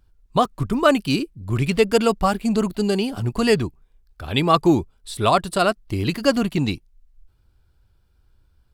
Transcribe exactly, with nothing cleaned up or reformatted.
మా కుటుంబానికి గుడికి దగ్గరలో పార్కింగ్ దొరుకుతుందని అనుకోలేదు, కానీ మాకు స్లాట్ చాలా తేలికగా దొరికింది.